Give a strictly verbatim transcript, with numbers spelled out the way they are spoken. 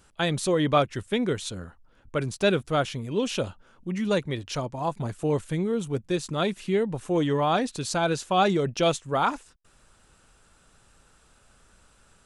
I am sorry about your finger, sir, but instead of thrashing Ilyusha, would you like me to chop off my four fingers with this knife here before your eyes to satisfy your just wrath?